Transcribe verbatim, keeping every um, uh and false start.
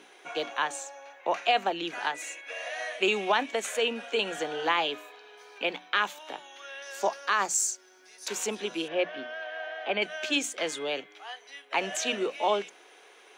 get us or ever leave us. They want the same things in life and after for us to simply be happy and at peace as well, until we all